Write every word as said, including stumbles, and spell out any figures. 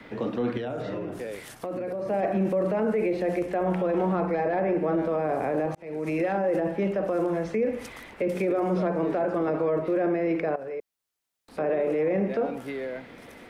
El control que hace. Otra cosa importante que ya que estamos podemos aclarar en cuanto a, a la seguridad de la fiesta, podemos decir, es que vamos a contar con la cobertura médica de, para el evento.